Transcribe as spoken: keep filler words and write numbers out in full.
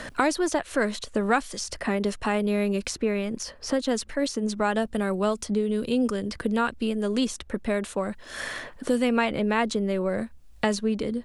Ours was at first the roughest kind of pioneering experience, such as persons brought up in our well-to-do New England could not be in the least prepared for, though they might imagine they were, as we did.